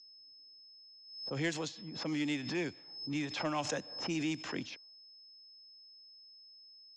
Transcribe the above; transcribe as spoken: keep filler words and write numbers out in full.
So here's what some of you need to do. You need to turn off that T V preacher.